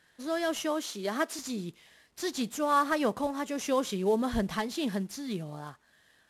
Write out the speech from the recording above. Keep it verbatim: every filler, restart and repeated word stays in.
有时候要休息啊，他自己自己抓，他有空他就休息。我们很弹性，很自由啦。